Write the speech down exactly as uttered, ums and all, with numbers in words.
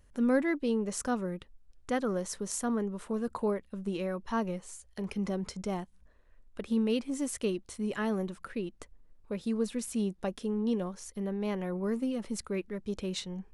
The murder being discovered, Daedalus was summoned before the court of the Areopagus and condemned to death, but he made his escape to the island of Crete, where he was received by King Minos in a manner worthy of his great reputation.